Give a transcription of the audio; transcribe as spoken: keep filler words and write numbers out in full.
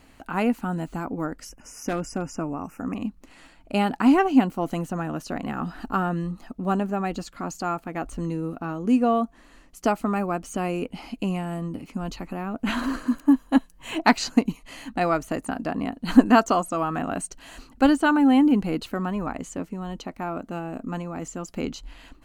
I have found that that works so, so, so well for me. And I have a handful of things on my list right now. Um, one of them I just crossed off. I got some new uh, legal stuff from my website. And if you want to check it out, actually, my website's not done yet. That's also on my list. But it's on my landing page for MoneyWise. So if you want to check out the MoneyWise sales page,